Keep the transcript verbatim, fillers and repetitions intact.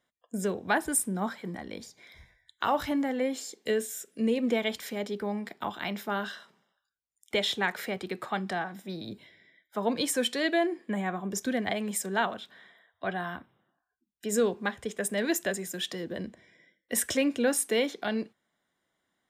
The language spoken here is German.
So, was ist noch hinderlich? Auch hinderlich ist neben der Rechtfertigung auch einfach der schlagfertige Konter wie: Warum ich so still bin? Naja, warum bist du denn eigentlich so laut? Oder wieso macht dich das nervös, dass ich so still bin? Es klingt lustig und